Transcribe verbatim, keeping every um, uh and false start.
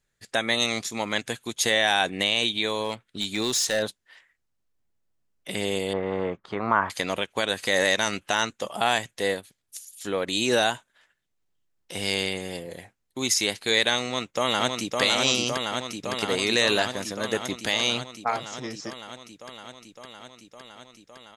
También en su momento escuché a Neyo y User. Eh, ¿quién más? Que no recuerdo, es que eran tantos. Ah, este, Florida. Eh, uy, sí, es que eran un montón. La T-Pain. Increíble las canciones de T-Pain. Ah, sí, sí.